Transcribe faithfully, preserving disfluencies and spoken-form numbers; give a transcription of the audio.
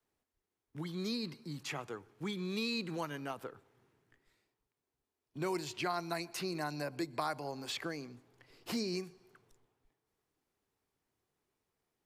We need each other. We need one another. Notice John nineteen on the big Bible on the screen. He